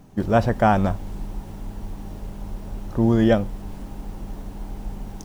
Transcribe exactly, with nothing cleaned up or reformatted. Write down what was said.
หยุดราชการนะรู้หรือยัง